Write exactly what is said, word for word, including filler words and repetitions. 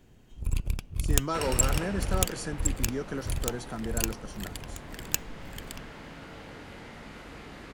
Sin embargo, Garner estaba presente y pidió que los actores cambiaran los personajes.